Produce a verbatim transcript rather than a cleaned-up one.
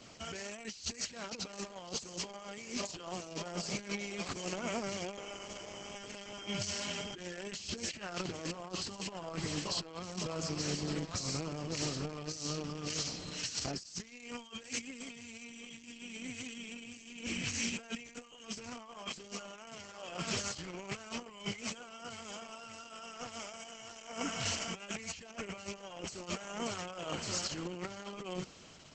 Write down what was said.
بهشت کربلا تو با هیچ جا عوض نمی کنم بهشت کربلا تو با هیچ جا عوض نمی کنم هستی و بگی ولی روزه ها تو نه جونم رو میدم ولی کربلا تو نه جونم رو